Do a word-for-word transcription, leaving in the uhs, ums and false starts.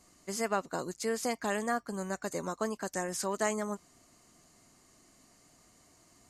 ベルゼバブが宇宙船カルナークの中で孫に語る壮大な物語。